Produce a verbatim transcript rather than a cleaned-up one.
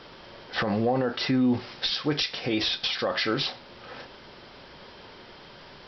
from one or two switch case structures.